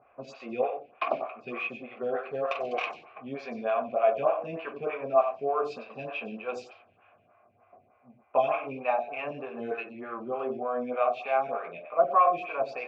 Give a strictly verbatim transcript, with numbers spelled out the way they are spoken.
steel, so you should be very careful using them, but I don't think you're putting enough force and tension just binding that end in there that you're really worrying about shattering it. But I probably should have safety